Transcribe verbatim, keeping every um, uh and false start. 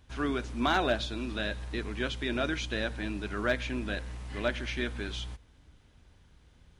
through with my lesson that it'll just be another step in the direction that the lectureship is